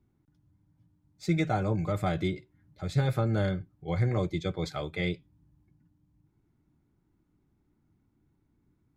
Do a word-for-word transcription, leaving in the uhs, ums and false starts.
司機大佬唔該快啲，頭先喺粉嶺和興路跌咗部手機